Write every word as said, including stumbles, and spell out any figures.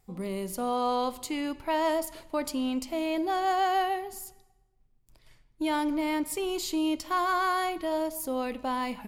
Resolve to press fourteen tailors. Young Nancy, she tied a sword by